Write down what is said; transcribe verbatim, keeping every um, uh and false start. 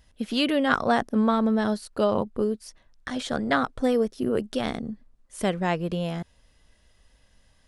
"If you do not let the Mamma mouse go, Boots, I shall not play with you again," said Raggedy Ann.